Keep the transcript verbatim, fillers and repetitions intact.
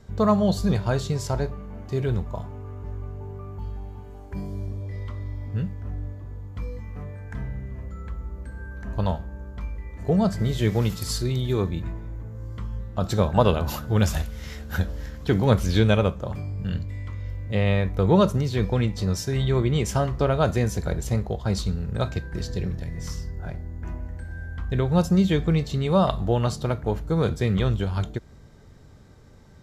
トラもうすでに配信されてるのか。んかな。ごがつにじゅうごにち水曜日。あ、違うわ。まだだ。ごめんなさい。今日ごがつじゅうしちだったわ。うん。えー、っと、ごがつにじゅうごにちの水曜日にサントラが全世界で先行配信が決定してるみたいです。はい。で、ろくがつにじゅうくにちにはボーナストラックを含む全よんじゅうはちきょく